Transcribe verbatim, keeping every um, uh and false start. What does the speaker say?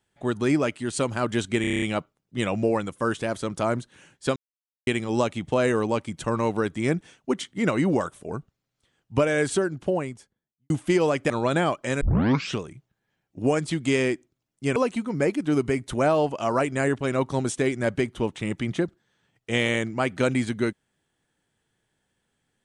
awkwardly, like you're somehow just getting up, you know, more in the first half sometimes. Some getting a lucky play or a lucky turnover at the end, which, you know, you work for. But at a certain point, you feel like that'll run out. And actually, once you get, you know, like you can make it through the Big twelve. Uh, right now you're playing Oklahoma State in that Big twelve championship. And Mike Gundy's a good